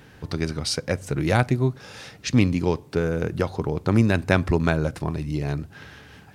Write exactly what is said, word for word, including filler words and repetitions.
Voltak ezek az egyszerű játékok, és mindig ott gyakoroltam. Minden templom mellett van egy ilyen